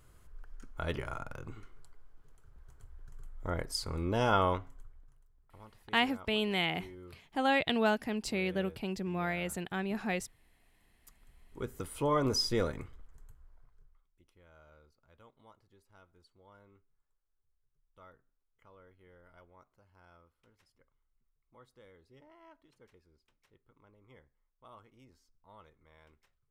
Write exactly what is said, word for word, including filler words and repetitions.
My God. Alright, so now I, want to I have been there. Hello and welcome to Little Kingdom Warriors, and I'm your host. With the floor and the ceiling. Because I don't want to just have this one dark color here. I want to have, where does this go? More stairs. Yeah, two staircases. They put my name here. Wow, he's on it, man.